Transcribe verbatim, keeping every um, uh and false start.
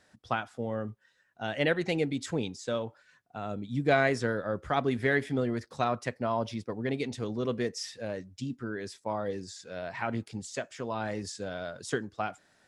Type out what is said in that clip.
platform, uh, and everything in between. So um, you guys are, are probably very familiar with cloud technologies, but we're going to get into a little bit uh, deeper as far as uh, how to conceptualize uh, certain platforms